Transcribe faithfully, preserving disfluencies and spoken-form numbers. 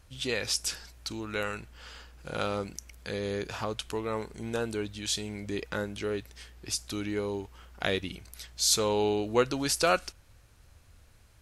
jest to learn um, uh, how to program in Android using the Android Studio I D E. So where do we start?